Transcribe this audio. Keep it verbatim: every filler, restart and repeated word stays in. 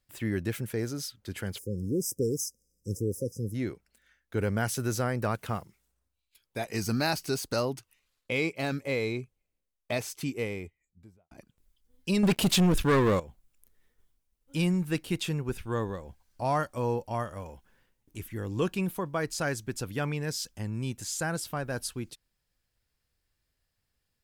through your different phases to transform your space into a reflection of you. Go to amasta design dot com. That is Amasta, spelled A M A S T A design. In the Kitchen with Roro. In the Kitchen with Roro. R O R O. If you're looking for bite-sized bits of yumminess and need to satisfy that sweet